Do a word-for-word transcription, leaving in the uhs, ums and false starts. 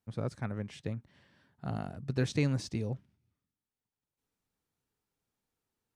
So that's kind of interesting. Uh, but they're stainless steel.